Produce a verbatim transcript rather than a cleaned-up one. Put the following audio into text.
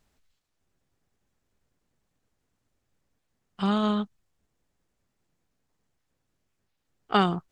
啊，嗯